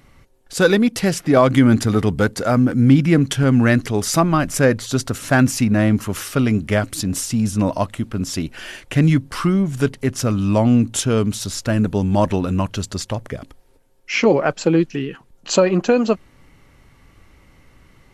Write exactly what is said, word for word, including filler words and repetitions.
So let me test the argument a little bit. Um, medium-term rental, some might say it's just a fancy name for filling gaps in seasonal occupancy. Can you prove that it's a long-term sustainable model and not just a stopgap? Sure, absolutely. So in terms of